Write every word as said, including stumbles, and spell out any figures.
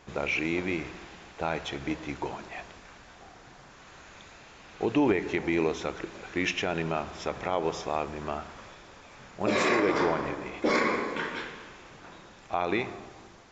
da živi, taj će biti gonjen. Od uvijek je bilo sa hrišćanima, sa pravoslavnima, oni su uvijek gonjeni. Ali